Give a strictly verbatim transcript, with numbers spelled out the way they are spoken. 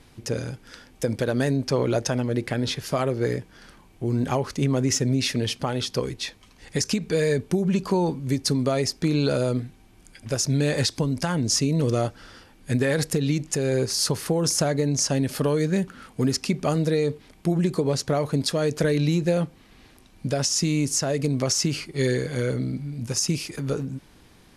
Temperamento lateinamerikanische Farbe und auch immer diese Mischung Spanisch-Deutsch. Es gibt äh, Publikum, wie zum Beispiel, äh, das mehr spontan sind oder in der ersten Lied äh, sofort sagen seine Freude. Und es gibt andere Publikum, was brauchen zwei, drei Lieder, dass sie zeigen, was ich, äh, äh, dass ich,